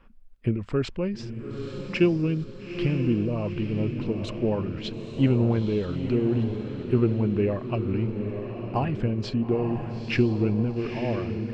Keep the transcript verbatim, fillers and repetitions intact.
In the first place, children can be loved even at close quarters, even when they are dirty, even when they are ugly. I fancy, though, children never are ugly.